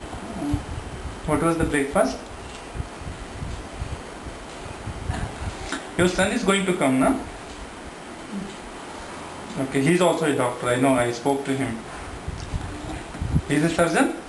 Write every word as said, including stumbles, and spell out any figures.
What was the breakfast? Your son is going to come, na? Okay, he's also a doctor. I know, I spoke to him. He's a surgeon?